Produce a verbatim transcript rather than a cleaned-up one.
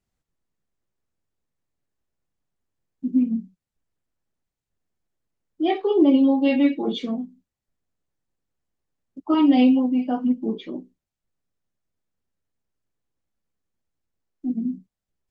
हम्म, यार कोई नई मूवी भी पूछो। कोई नई मूवी का भी पूछो। हम्म,